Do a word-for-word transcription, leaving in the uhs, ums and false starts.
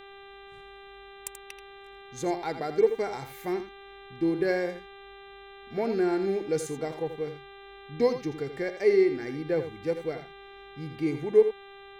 zɔ agbadroƒe afã do ɖe mɔnea nu le sogakɔƒe, do dzokeke eye nàyi ɖe ʋudzeƒea, yi ge ʋuɖo